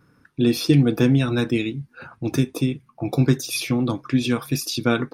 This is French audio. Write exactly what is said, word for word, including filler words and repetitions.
Les films d'Amir Naderi ont été en compétition dans plusieurs festivals